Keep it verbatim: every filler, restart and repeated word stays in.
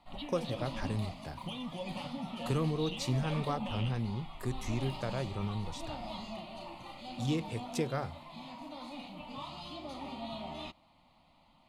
허세가 다름이 있다. 그러므로 진한과 변한이 그 뒤를 따라 일어난 것이다. 이에 백제가